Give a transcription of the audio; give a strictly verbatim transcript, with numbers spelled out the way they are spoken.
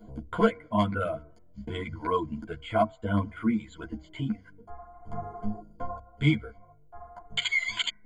Click on the big rodent that chops down trees with its teeth. Beaver.